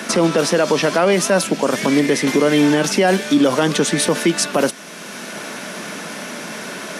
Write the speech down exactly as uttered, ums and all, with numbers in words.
sea un tercer apoyacabezas, su correspondiente cinturón inercial y los ganchos ISOFIX para